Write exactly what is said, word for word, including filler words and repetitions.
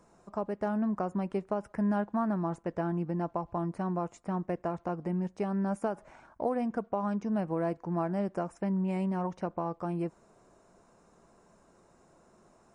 Քաղաքապետարանում կազմակերպված քննարկմանը մարզպետարանի բնապահպանության վարչության պետ Արտակ Դեմիրճյանն ասաց, օրենքը պահանջում է, որ այդ գումարները ծախսվեն միայն առողջապահական և